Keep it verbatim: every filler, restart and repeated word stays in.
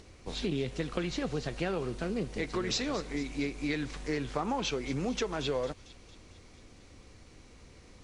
Sí, este, el Coliseo fue saqueado brutalmente. El Coliseo y, y, y el, el famoso y mucho mayor